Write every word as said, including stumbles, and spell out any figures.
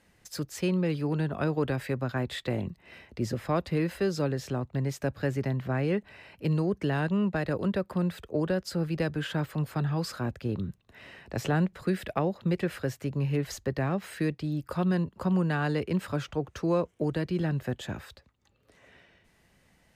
zu zehn Millionen Euro dafür bereitstellen. Die Soforthilfe soll es laut Ministerpräsident Weil in Notlagen bei der Unterkunft oder zur Wiederbeschaffung von Hausrat geben. Das Land prüft auch mittelfristigen Hilfsbedarf für die kommunale Infrastruktur oder die Landwirtschaft.